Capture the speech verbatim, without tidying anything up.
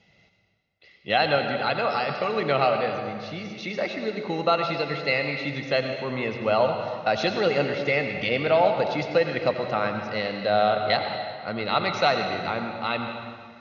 Yeah, no, dude, I know, I totally know how it is. I mean, she's she's actually really cool about it. She's understanding. She's excited for me as well. Uh, she doesn't really understand the game at all, but she's played it a couple times, and uh, yeah, I mean, I'm excited, dude. I'm I'm